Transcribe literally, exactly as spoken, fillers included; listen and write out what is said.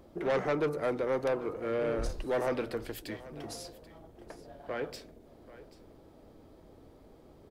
one hundred and another uh, one hundred fifty, right?